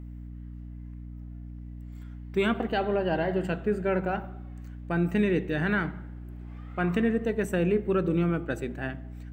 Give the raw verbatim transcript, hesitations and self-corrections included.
तो यहाँ पर क्या बोला जा रहा है, जो छत्तीसगढ़ का पंथी नृत्य है ना, पंथी नृत्य की शैली पूरा दुनिया में प्रसिद्ध है।